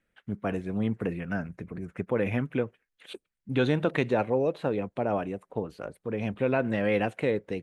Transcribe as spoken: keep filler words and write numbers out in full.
Me parece muy impresionante, porque es que, por ejemplo, yo siento que ya robots habían para varias cosas. Por ejemplo, las neveras que